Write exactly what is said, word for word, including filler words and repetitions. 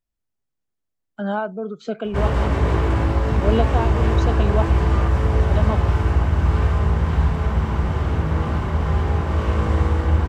انا قاعد برضو في سكن لوحدي. بقول لك قاعد برضو في سكن لوحدي. سلام.